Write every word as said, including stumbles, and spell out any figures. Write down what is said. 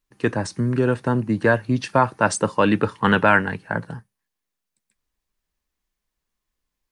که تصمیم گرفتم دیگر هیچ وقت دست خالی به خانه برنگردم.